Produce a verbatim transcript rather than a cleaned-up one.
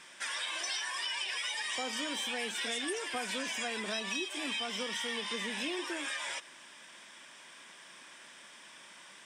Позор своей стране, позор своим родителям, позор своему президенту.